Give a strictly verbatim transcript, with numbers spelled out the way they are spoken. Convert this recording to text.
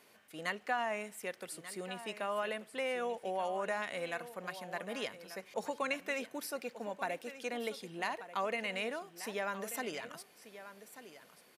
FINALCAE, ¿cierto? El subsidio unificado al empleo o ahora eh, la reforma a Gendarmería. Entonces, ojo con este discurso que es como ¿para qué quieren legislar ahora en enero si ya van de salida? ¿No?